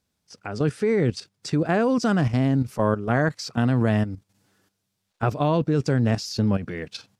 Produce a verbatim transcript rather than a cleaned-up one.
As I feared, two owls and a hen, four larks and a wren, have all built their nests in my beard.